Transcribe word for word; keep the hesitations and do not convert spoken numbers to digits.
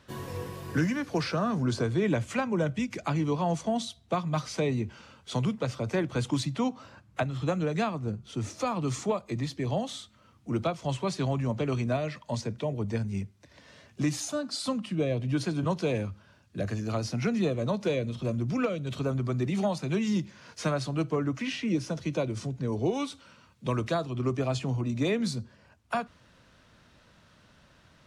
Le huit mai prochain, vous le savez, la flamme olympique arrivera en France par Marseille. Sans doute passera-t-elle presque aussitôt à Notre-Dame-de-la-Garde, ce phare de foi et d'espérance où le pape François s'est rendu en pèlerinage en septembre dernier. Les cinq sanctuaires du diocèse de Nanterre, la cathédrale Sainte-Geneviève à Nanterre, Notre-Dame de Boulogne, Notre-Dame de Bonne-Délivrance à Neuilly, Saint-Vincent-de-Paul de Clichy et Sainte-Rita de Fontenay-aux-Roses, dans le cadre de l'opération Holy Games, a